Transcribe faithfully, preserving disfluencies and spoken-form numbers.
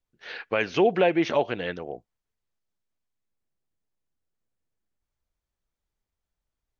Weil so bleibe ich auch in Erinnerung.